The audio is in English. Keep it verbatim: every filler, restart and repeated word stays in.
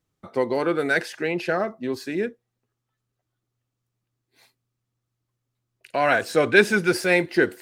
So go to the next screenshot. You'll see it. All right. So this is the same chip.